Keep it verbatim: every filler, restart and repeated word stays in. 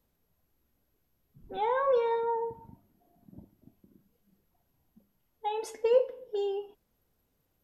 Meow meow. I'm sleepy.